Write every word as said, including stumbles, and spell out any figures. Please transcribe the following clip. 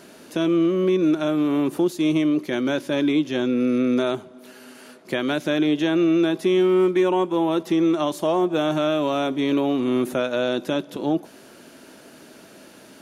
من أنفسهم كمثل جنة كمثل جنة بربوة أصابها وابل فآتت أكلها